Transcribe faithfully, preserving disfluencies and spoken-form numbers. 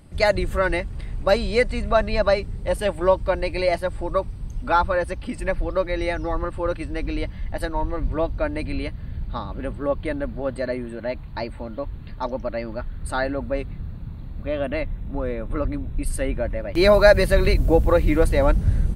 क्या डिफरेंट है भाई, ये चीज़ बनी है भाई ऐसे व्लॉग करने के लिए, ऐसे फोटोग्राफर ऐसे खींचने फ़ोटो के लिए, नॉर्मल फ़ोटो खींचने के लिए, ऐसे नॉर्मल व्लॉग करने के लिए। हाँ मेरे व्लॉग के अंदर बहुत ज़्यादा यूज़ हो रहा है आईफोन, तो आपको पता ही होगा। सारे लोग भाई क्या करते हैं वो व्लॉगिंग इस सही करते हैं भाई। ये हो गया बेसिकली गोप्रो हीरो सेवन।